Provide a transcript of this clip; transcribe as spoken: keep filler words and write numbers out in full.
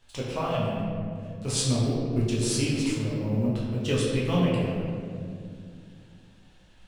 The climbing. The snow, which had ceased for a moment, had just begun again.